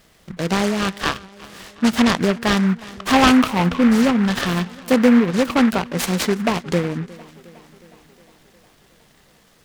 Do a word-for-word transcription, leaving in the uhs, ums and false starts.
ไปได้ยากค่ะในขณะเดียวกันพลังของทุนนิยมนะคะจะดึงดูดให้คนกลับไปใช้ชีวิตแบบเดิม